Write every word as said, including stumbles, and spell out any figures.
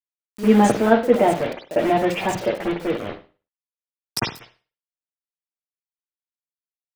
You must love the desert, but never trust it completely.